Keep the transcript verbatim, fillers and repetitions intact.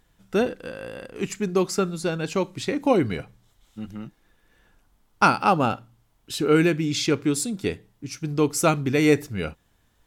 üç bin doksanın üzerine çok bir şey koymuyor. Hı hı. Ha, ama şimdi öyle bir iş yapıyorsun ki üç bin doksan bile yetmiyor.